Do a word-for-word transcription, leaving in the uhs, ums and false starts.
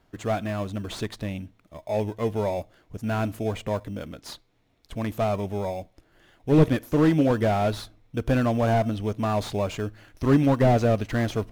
which right now is number sixteen uh, all, overall with nine four-star commitments, twenty-five overall. We're looking at three more guys, depending on what happens with Miles Slusher, three more guys out of the transfer